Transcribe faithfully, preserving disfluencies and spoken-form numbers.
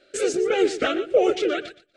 This is most unfortunate.